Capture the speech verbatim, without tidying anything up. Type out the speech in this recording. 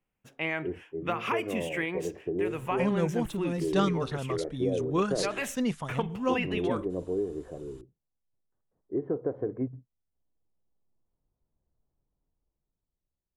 And the high two strings, they're the violins and flutes. Oh no, what have I done that I must be used worse now, this than if I completely worked.